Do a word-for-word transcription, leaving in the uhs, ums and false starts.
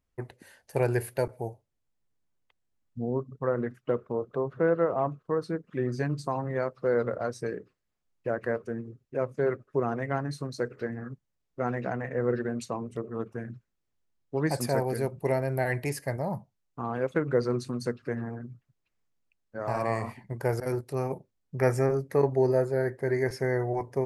Mood थोड़ा lift up हो। Mood थोड़ा लिफ्ट अप हो तो फिर आप थोड़े से प्लीजेंट सॉन्ग या फिर ऐसे क्या कहते हैं, या फिर पुराने गाने सुन सकते हैं। पुराने गाने एवरग्रीन सॉन्ग जो भी होते हैं वो भी सुन अच्छा, वो सकते जो हैं। पुराने नाइन्टीज का ना। हाँ, या फिर गजल सुन सकते हैं। या अरे, गजल तो गजल तो बोला जाए एक तरीके से वो तो